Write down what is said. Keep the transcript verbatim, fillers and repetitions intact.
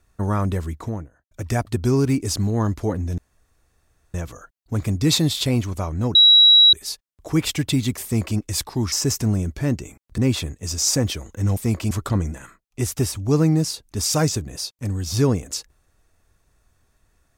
around every corner. Adaptability is more important than ever. When conditions change without notice, quick strategic thinking is crucial. Consistently impending, the nation is essential in thinking for coming them. It's this willingness, decisiveness, and resilience